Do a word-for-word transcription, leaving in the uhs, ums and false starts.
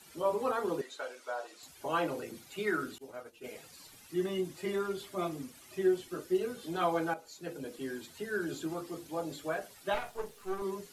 Well, the one I'm really excited about is finally Tears will have a chance. You mean Tears from Tears for Fears? No, and not sniffing the tears. Tears, who worked with Blood and Sweat. That would prove